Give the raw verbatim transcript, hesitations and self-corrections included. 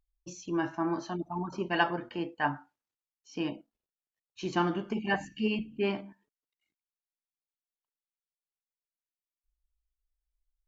Bellissimo, è famo- sono famosi per la porchetta. Sì, ci sono tutte fraschette.